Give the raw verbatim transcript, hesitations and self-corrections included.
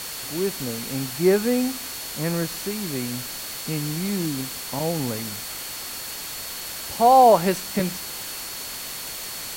with me in giving and receiving in you only. Paul has con-